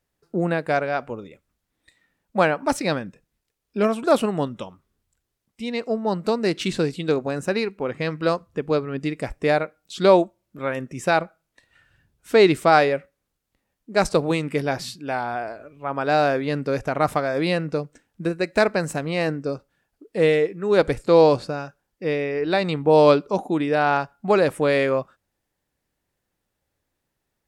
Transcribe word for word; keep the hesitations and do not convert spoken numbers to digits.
una carga por día. Bueno, básicamente, los resultados son un montón. Tiene un montón de hechizos distintos que pueden salir. Por ejemplo, te puede permitir castear Slow, ralentizar, Fairy Fire, Gust of Wind, que es la, la ramalada de viento, esta ráfaga de viento, detectar pensamientos, eh, nube apestosa, eh, Lightning Bolt, oscuridad, bola de fuego.